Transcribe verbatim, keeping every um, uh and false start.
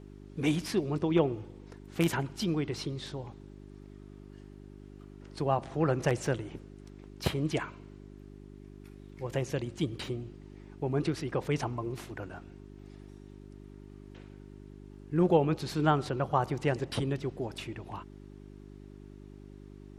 每一次我们都用非常敬畏的心说：“主啊，仆人在这里，请讲。我在这里静听。”我们就是一个非常蒙福的人。如果我们只是让神的话就这样子听了就过去的话，